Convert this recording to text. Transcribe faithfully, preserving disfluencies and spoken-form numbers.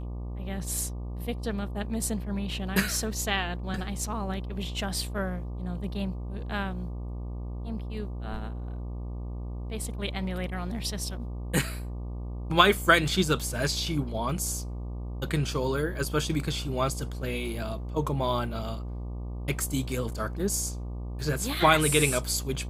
I guess, victim of that misinformation. I was so sad when I saw, like, it was just for, you know, the game, um, GameCube, uh, basically emulator on their system. My friend, she's obsessed. She wants a controller, especially because she wants to play uh, Pokemon uh, X D Gale of Darkness. Because that's yes. finally getting a Switch